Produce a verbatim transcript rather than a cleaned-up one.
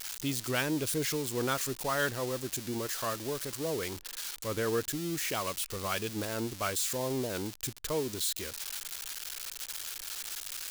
These grand officials were not required, however, to do much hard work at rowing, for there were two shallops provided, manned by strong men, to tow the skiff.